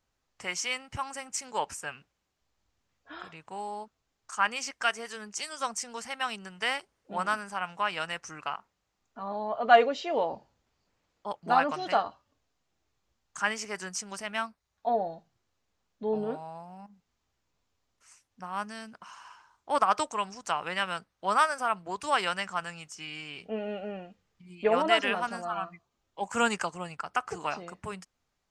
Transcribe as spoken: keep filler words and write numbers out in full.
대신 평생 친구 없음. 그리고 간이식까지 해주는 찐우정 친구 세 명 있는데 응. 원하는 사람과 연애 불가. 어, 나 이거 쉬워. 어, 뭐 할 나는 건데? 후자. 간이식 해주는 친구 세 명? 어, 너는? 어, 나는, 아, 어, 나도 그럼 후자. 왜냐면 원하는 사람 모두와 연애 가능이지. 응, 응, 응. 이 영원하진 연애를 하는 않잖아. 사람이, 어, 그러니까, 그러니까. 딱 그거야. 그치? 그 포인트.